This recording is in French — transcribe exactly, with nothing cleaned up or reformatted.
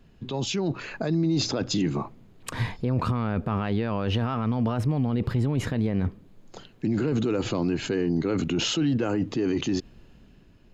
détention administrative. Et on craint par ailleurs, Gérard, un embrasement dans les prisons israéliennes. Une grève de la faim, en effet, une grève de solidarité avec les